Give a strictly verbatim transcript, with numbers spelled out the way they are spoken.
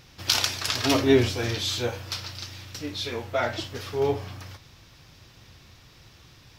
I've not used these uh, heat seal bags before.